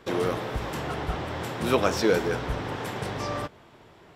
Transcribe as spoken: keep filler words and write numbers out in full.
무조건 같이 가야 돼요.